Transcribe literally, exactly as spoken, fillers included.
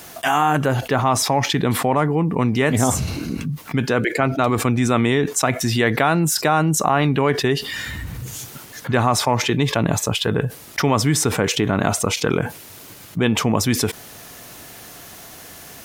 Ja, der, der H S V steht im Vordergrund und jetzt ja. mit der Bekanntnahme von dieser Mail zeigt sich ja ganz, ganz eindeutig, der H S V steht nicht an erster Stelle. Thomas Wüstefeld steht an erster Stelle. Wenn Thomas Wüstefeld